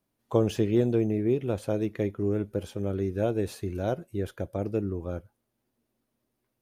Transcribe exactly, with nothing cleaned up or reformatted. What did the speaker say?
consiguiendo inhibir la sádica y cruel personalidad de Sylar y escapar del lugar.